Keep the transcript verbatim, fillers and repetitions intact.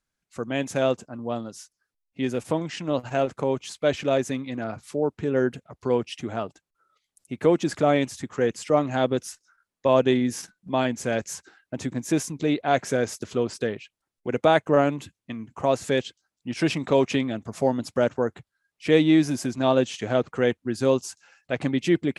for men's health and wellness. He is a functional health coach specializing in a four-pillared approach to health. He coaches clients to create strong habits, bodies, mindsets, and to consistently access the flow state. With a background in CrossFit, nutrition coaching, and performance breathwork, Shay uses his knowledge to help create results that can be duplicated